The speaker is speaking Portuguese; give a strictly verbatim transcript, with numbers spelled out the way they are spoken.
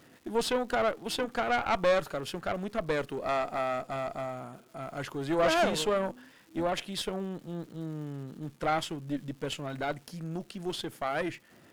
E você é um cara, você é um cara aberto, cara. Você é um cara muito aberto a, a, a, a, às coisas. Eu acho é, que isso é, eu acho que isso é um, um, um traço de, de personalidade que no que você faz